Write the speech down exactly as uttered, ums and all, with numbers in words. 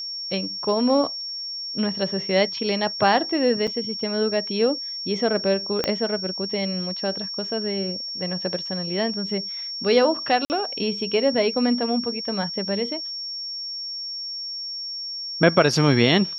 en cómo nuestra sociedad chilena parte desde ese sistema educativo y eso repercu- eso repercute en muchas otras cosas de, de nuestra personalidad. Entonces, voy a buscarlo y si quieres de ahí comentamos un poquito más, ¿te parece? Me parece muy bien.